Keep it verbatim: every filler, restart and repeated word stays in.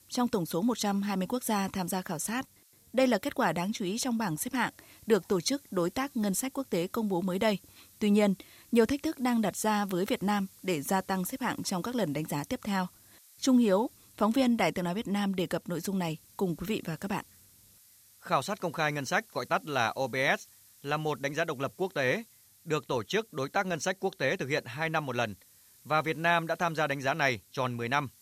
trong tổng số một trăm hai mươi quốc gia tham gia khảo sát. Đây là kết quả đáng chú ý trong bảng xếp hạng được Tổ chức Đối tác Ngân sách Quốc tế công bố mới đây. Tuy nhiên, nhiều thách thức đang đặt ra với Việt Nam để gia tăng xếp hạng trong các lần đánh giá tiếp theo. Trung Hiếu, phóng viên Đài Tiếng nói Việt Nam đề cập nội dung này cùng quý vị và các bạn. Khảo sát công khai ngân sách, gọi tắt là O B S, là một đánh giá độc lập quốc tế, được Tổ chức Đối tác Ngân sách Quốc tế thực hiện hai năm một lần, và Việt Nam đã tham gia đánh giá này tròn mười năm